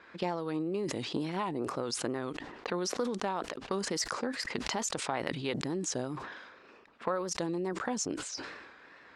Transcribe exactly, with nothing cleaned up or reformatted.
Galloway knew that he had enclosed the note. There was little doubt that both his clerks could testify that he had done so, for it was done in their presence.